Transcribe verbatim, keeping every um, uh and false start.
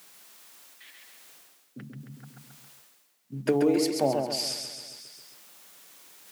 Dois pontos.